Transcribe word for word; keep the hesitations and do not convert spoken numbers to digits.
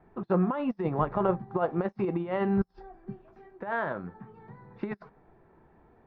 Looks amazing, like kind of like messy at the ends. Damn. She's